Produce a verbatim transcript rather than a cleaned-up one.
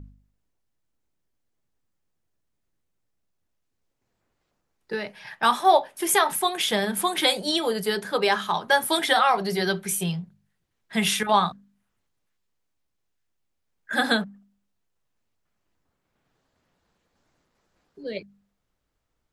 对，然后就像《封神》，《封神一》我就觉得特别好，但《封神二》我就觉得不行，很失望。对，